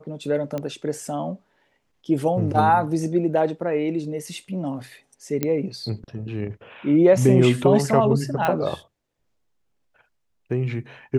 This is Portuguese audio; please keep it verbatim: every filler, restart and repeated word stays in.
que não tiveram tanta expressão, que vão uhum. dar visibilidade para eles nesse spin-off. Seria isso. Entendi. E assim, Bem, os fãs são alucinados. Entendi.